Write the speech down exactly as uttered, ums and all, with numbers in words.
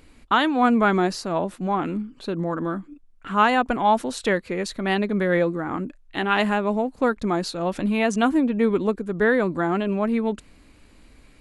I'm one by myself, one, said Mortimer, high up an awful staircase commanding a burial ground, and I have a whole clerk to myself, and he has nothing to do but look at the burial ground and what he will... T-